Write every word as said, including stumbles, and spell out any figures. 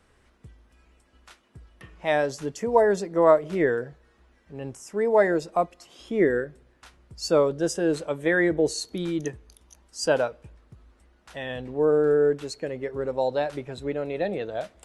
has the two wires that go out here, and then three wires up to here. So this is a variable speed setup. And we're just going to get rid of all that because we don't need any of that.